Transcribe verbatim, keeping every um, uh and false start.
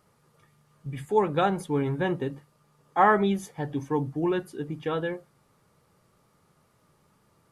Before guns were invented, armies had to throw bullets at each other.